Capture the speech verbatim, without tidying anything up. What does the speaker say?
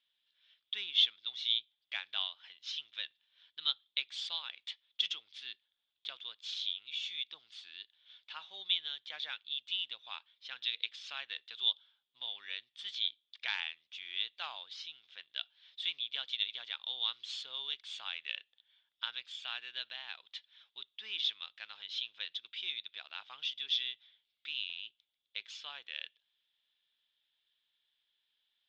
对什么东西感到很兴奋。那么 excite 这种字叫做情绪动词，它后面呢加上 ed 的话，像这个 excited 叫做某人自己感觉到兴奋的，所以你一定要记得，一定要讲 Oh, I'm so excited. I'm excited about. 我对什么感到很兴奋？这个片语的表达方式就是 be excited.